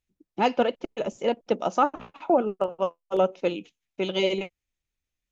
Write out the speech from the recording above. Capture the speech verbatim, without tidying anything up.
هل طريقة الأسئلة بتبقى صح ولا غلط في ال- في الغالب؟